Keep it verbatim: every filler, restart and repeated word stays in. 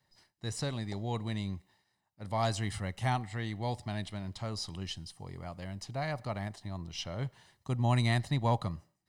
They're certainly the award-winning advisory for accountancy, wealth management and total solutions for you out there. And today I've got Anthony on the show. Good morning, Anthony. Welcome.